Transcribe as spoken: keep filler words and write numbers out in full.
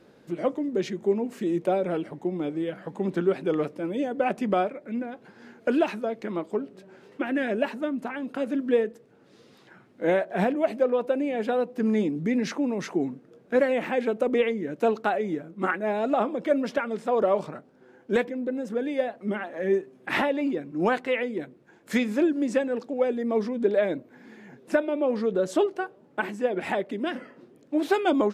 في الحكم باش يكونوا في إطار هالحكومة هذه حكومة الوحدة الوطنية، باعتبار أن اللحظة كما قلت معناها لحظة متاع إنقاذ البلاد. هالوحدة الوطنية جرت منين؟ بين شكون وشكون؟ راهي حاجة طبيعية تلقائية، معناها اللهم كان مش تعمل ثورة أخرى، لكن بالنسبة لي حاليا واقعيا في ظل ميزان القوى اللي موجود الآن، ثم موجودة سلطة أحزاب حاكمة وثم موجودة